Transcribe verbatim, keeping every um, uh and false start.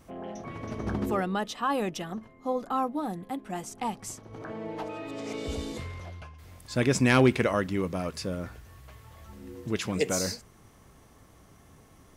For a much higher jump, hold R one and press X. So I guess now we could argue about uh, which one's it's, better.